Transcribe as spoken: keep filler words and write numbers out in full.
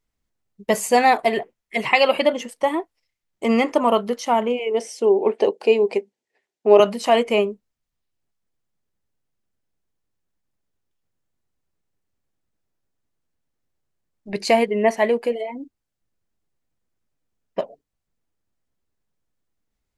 بس انا ال- الحاجه الوحيده اللي شفتها ان انت ما ردتش عليه بس وقلت اوكي وكده، وما ردتش عليه تاني. بتشاهد الناس عليه وكده يعني. طب